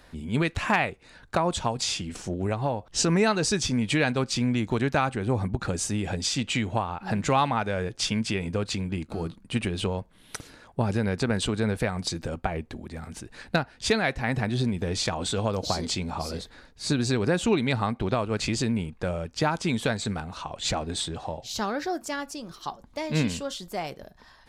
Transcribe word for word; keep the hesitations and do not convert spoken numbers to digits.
因为太高潮起伏，然后什么样的事情你居然都经历过，就大家觉得说很不可思议，很戏剧化，很 drama 的情节你都经历过，就觉得说哇，真的这本书真的非常值得拜读这样子。那先来谈一谈就是你的小时候的环境好了， 是, 是, 是不是？我在书里面好像读到说其实你的家境算是蛮好，小的时候小的时候家境好，但是说实在的、